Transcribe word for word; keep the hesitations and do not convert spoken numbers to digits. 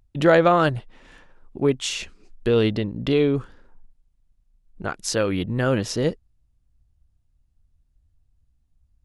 drive on, which Billy didn't do. Not so you'd notice it.